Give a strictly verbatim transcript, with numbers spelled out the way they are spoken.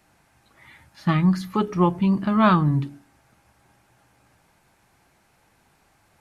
Thanks for dropping around.